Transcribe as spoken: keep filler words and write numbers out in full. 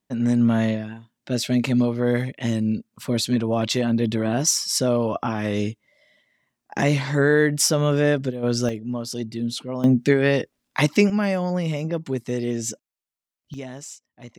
and then my uh, best friend came over and forced me to watch it under duress. So I I heard some of it, but it was like mostly doom scrolling through it. I think my only hang up with it is yes, I think